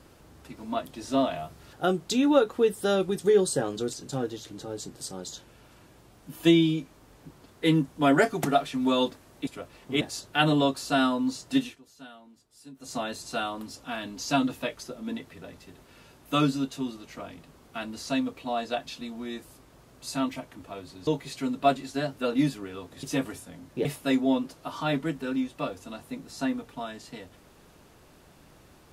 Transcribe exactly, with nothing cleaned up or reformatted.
people might desire. Um, do you work with uh, with real sounds, or is it entirely digital, entirely synthesised? The in my record production world, it's yes. analog sounds, digital sounds, synthesised sounds, and sound effects that are manipulated. Those are the tools of the trade, and the same applies actually with soundtrack composers. The orchestra and the budget's there, they'll use a real orchestra. It's everything. Yeah. If they want a hybrid, they'll use both, and I think the same applies here.